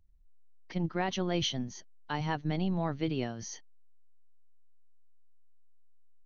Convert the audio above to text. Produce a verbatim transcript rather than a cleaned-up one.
Congratulations, I have many more videos.